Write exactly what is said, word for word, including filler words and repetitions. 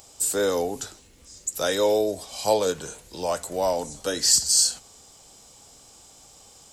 furled, they all hollered like wild beasts.